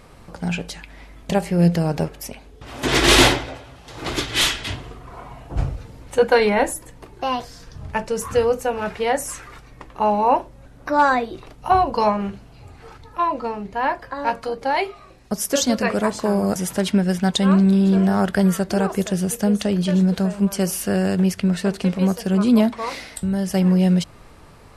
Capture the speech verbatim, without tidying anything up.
okno życia. Trafiły do adopcji. Co to jest? Pies. A tu z tyłu co ma pies? O? Goj. Ogon. Ogon, tak? A tutaj? Od stycznia tego roku zostaliśmy wyznaczeni na organizatora pieczy zastępczej i dzielimy tą funkcję z Miejskim Ośrodkiem Pomocy Rodzinie. My zajmujemy się